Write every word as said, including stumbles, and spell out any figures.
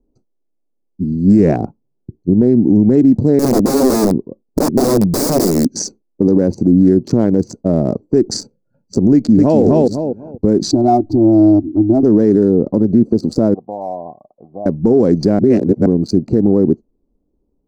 Yeah. We may we may be playing on band-aids for the rest of the year, trying to uh, fix some leaky, leaky holes. holes. But shout out to uh, another Raider on the defensive side of the ball. That boy, John Mann, came away with